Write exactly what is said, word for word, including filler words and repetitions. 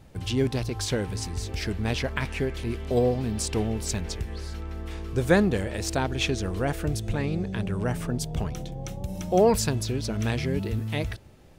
Geodetic services should measure accurately all installed sensors. The vendor establishes a reference plane and a reference point. All sensors are measured in X